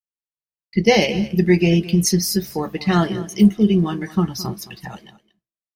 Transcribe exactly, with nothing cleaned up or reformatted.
Today, the brigade consists of four battalions, including one reconnaissance battalion.